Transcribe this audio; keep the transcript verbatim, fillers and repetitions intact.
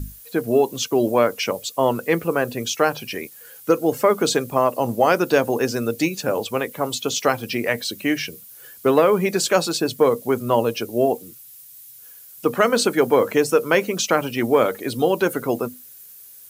Wharton School workshops on implementing strategy that will focus in part on why the devil is in the details when it comes to strategy execution. Below, he discusses his book With Knowledge at Wharton. The premise of your book is that making strategy work is more difficult than